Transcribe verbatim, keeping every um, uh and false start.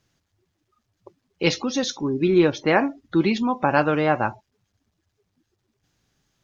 Eskuz esku ibili ostean, turismo paradorea da.